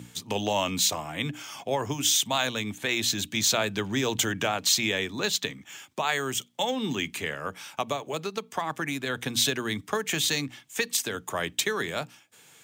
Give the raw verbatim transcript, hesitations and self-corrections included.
the lawn sign or whose smiling face is beside the Realtor dot c a listing. Buyers only care about whether the property they're considering purchasing fits their criteria